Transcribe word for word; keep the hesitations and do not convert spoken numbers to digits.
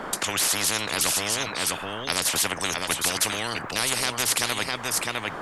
postseason as a season as a whole, and that's specifically with Baltimore. Now you have this kind of a have this kind of a